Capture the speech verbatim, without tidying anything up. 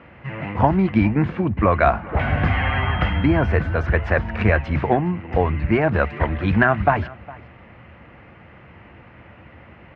Promi gegen Foodblogger. Wer setzt das Rezept kreativ um und wer wird vom Gegner weich?